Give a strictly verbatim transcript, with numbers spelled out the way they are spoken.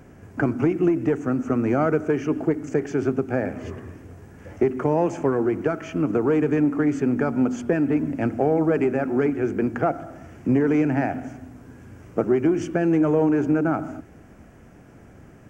completely different from the artificial quick fixes of the past. It calls for a reduction of the rate of increase in government spending, and already that rate has been cut nearly in half. But reduced spending alone isn't enough.